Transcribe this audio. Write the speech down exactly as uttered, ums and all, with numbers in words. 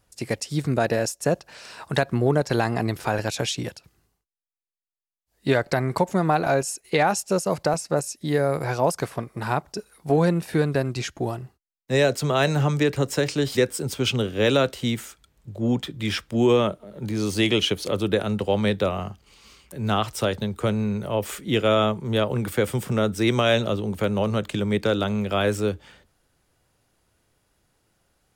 Investigativen bei der S Z und hat monatelang an dem Fall recherchiert. Jörg, dann gucken wir mal als erstes auf das, was ihr herausgefunden habt. Wohin führen denn die Spuren? Naja, zum einen haben wir tatsächlich jetzt inzwischen relativ gut die Spur dieses Segelschiffs, also der Andromeda, nachzeichnen können auf ihrer ja, ungefähr fünfhundert Seemeilen, also ungefähr neunhundert Kilometer langen Reise